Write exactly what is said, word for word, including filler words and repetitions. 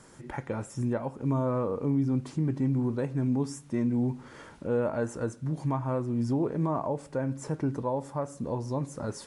Die Packers, die sind ja auch immer irgendwie so ein Team, mit dem du rechnen musst, den du äh, als, als Buchmacher sowieso immer auf deinem Zettel drauf hast und auch sonst als